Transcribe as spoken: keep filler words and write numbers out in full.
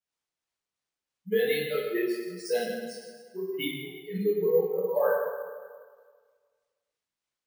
Many of his descendants were people in the world of art.